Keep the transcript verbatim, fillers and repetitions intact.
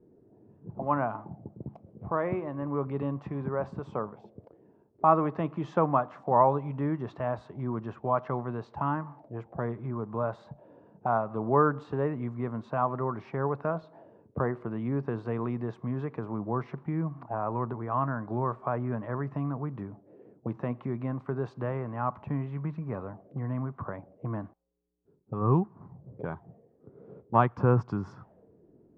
I want to pray, and then we'll get into the rest of the service. Father, we thank you so much for all that you do. Just ask that you would just watch over this time. Just pray that you would bless uh, the words today that you've given Salvador to share with us. Pray for the youth as they lead this music, as we worship you. Uh, Lord, that we honor and glorify you in everything that we do. We thank you again for this day and the opportunity to be together. In your name we pray. Amen. Hello? Okay. Mic test is